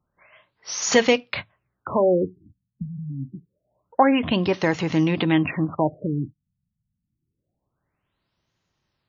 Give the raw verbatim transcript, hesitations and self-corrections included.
Civic Code. Or you can get there through the New Dimensions website.